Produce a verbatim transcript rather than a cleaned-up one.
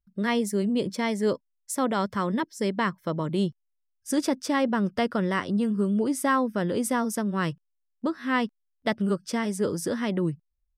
ngay dưới miệng chai rượu, sau đó tháo nắp giấy bạc và bỏ đi. Giữ chặt chai bằng tay còn lại nhưng hướng mũi dao và lưỡi dao ra ngoài. Bước hai. Đặt ngược chai rượu giữa hai đùi.